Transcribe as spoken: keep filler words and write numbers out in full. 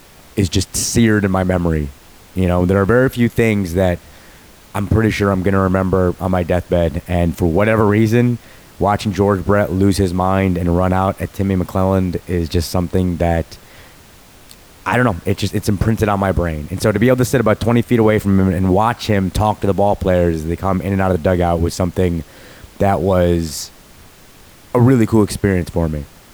is just seared in my memory. You know, there are very few things that I'm pretty sure I'm going to remember on my deathbed. And for whatever reason, watching George Brett lose his mind and run out at Timmy McClelland is just something that, I don't know, it just it's imprinted on my brain. And so to be able to sit about twenty feet away from him and watch him talk to the ball players as they come in and out of the dugout was something that was a really cool experience for me.